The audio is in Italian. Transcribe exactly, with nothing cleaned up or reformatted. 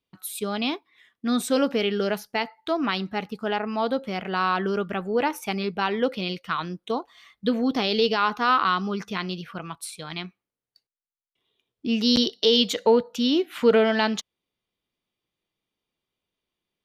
azione, non solo per il loro aspetto, ma in particolar modo per la loro bravura sia nel ballo che nel canto, dovuta e legata a molti anni di formazione. Gli H O T furono lanciati